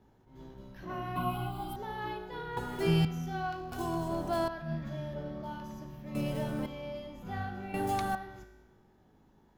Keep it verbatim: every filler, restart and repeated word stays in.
Cars might not be so cool, but a little loss of freedom is everyone's.